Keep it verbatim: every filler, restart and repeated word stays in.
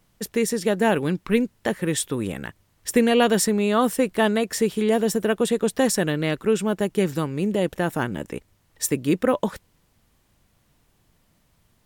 στήσεις για Ντάρουιν πριν τα Χριστούγεννα. Στην Ελλάδα σημειώθηκαν έξι χιλιάδες τετρακόσια είκοσι τέσσερα νέα κρούσματα και εβδομήντα επτά θάνατοι. Στην Κύπρο,